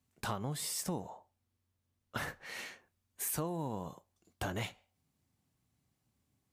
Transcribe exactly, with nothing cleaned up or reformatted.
楽しそう。そうだね。